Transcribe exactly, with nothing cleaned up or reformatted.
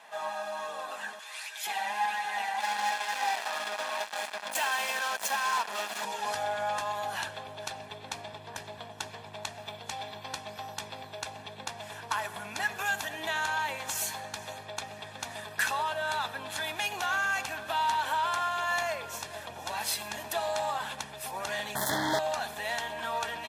Dying on top of the world. I remember the nights, caught up in dreaming my goodbyes, watching the door for anything more than an ordinary.